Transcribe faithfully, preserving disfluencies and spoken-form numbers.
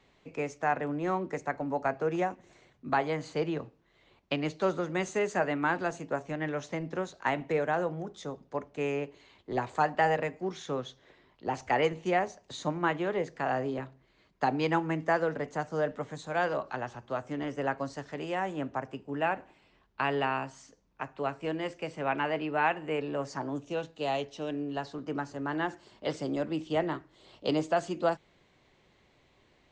que esta reunión, que esta convocatoria vaya en serio. En estos dos meses, además, la situación en los centros ha empeorado mucho porque la falta de recursos, las carencias son mayores cada día. También ha aumentado el rechazo del profesorado a las actuaciones de la consejería y, en particular, a las actuaciones que se van a derivar de los anuncios que ha hecho en las últimas semanas el señor Viciana. En esta situación